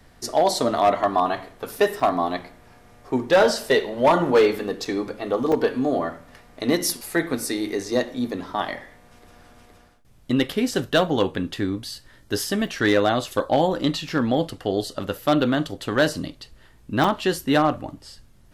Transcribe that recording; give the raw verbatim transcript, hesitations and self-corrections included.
It's also an odd harmonic, the fifth harmonic, who does fit one wave in the tube and a little bit more, and its frequency is yet even higher. In the case of double open tubes, the symmetry allows for all integer multiples of the fundamental to resonate, not just the odd ones.